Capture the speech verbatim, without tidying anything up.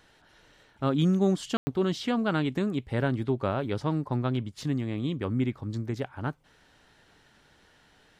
어, 인공 수정 또는 시험관하기 등 이 배란 유도가 여성 건강에 미치는 영향이 면밀히 검증되지 않았.